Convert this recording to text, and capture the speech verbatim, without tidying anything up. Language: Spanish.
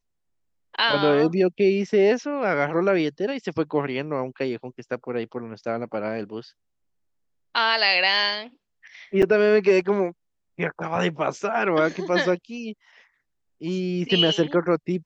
Cuando él Ah, vio que hice eso, agarró la billetera y se fue corriendo a un callejón que está por ahí, por donde estaba la parada del bus. ah, la gran. Y yo también me quedé como, ¿qué acaba de pasar, va? ¿Qué pasó aquí? Y se me acerca Sí. otro tipo